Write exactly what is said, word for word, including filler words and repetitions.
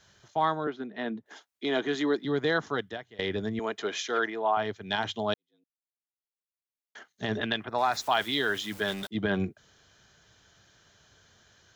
farmers and, and you know, because you were you were there for a decade, and then you went to Assurity Life and National Agent, and and then for the last five years you've been you've been